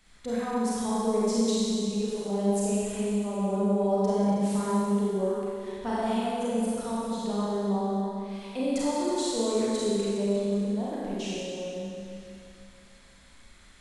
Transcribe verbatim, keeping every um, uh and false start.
Their homes call your attention to the beautiful landscape hanging on one wall done in fine needlework by the hands of his accomplished daughter-in-law, and he told them a story or two connected with another picture of the women.